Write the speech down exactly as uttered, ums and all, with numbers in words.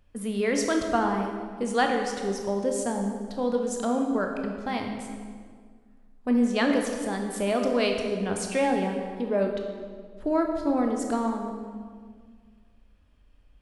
As the years went by, his letters to his oldest son told of his own work and plans. When his youngest son sailed away to live in Australia, he wrote, "Poor Plorn is gone.